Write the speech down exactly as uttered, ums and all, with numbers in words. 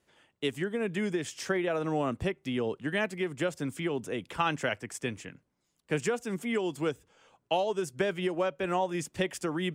if you're going to do this trade out of the number one pick deal, you're going to have to give Justin Fields a contract extension. Because Justin Fields, with all this bevy of weapon and all these picks to rebuild,